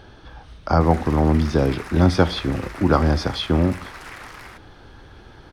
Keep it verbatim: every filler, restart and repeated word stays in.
avant que l'on envisage l'insertion ou la réinsertion.